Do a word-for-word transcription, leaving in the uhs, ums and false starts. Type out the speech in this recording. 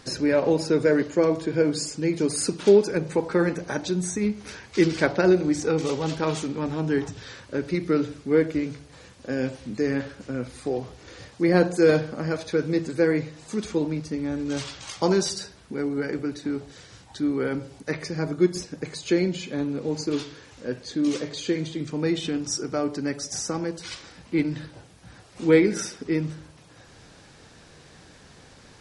We are also very proud to host NATO's support and procurement agency in Kapellen with over one thousand one hundred uh, people working uh, there uh, for. We had, uh, I have to admit, a very fruitful meeting and uh, honest, where we were able to to um, ex- have a good exchange and also uh, to exchange information about the next summit in Wales in